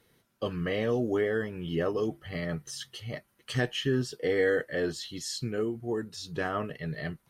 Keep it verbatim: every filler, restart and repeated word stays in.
A male wearing yellow pants catches air as he snowboards down an empty